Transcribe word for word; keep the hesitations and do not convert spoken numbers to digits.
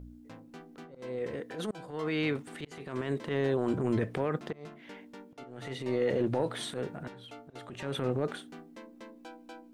Eh, es un hobby físicamente, un, un deporte. No sé si el box, ¿has escuchado sobre el box?